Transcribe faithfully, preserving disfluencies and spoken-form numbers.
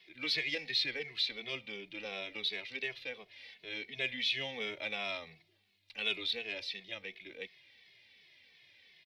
lozérienne des Cévennes ou cévenols de, de la Lozère. Je vais d'ailleurs faire euh, une allusion euh, à, la, à la Lozère et à ses liens avec le... Avec